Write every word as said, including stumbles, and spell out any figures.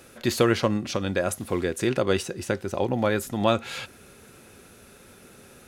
die Story schon, schon in der ersten Folge erzählt, aber ich, ich sage das auch nochmal jetzt nochmal.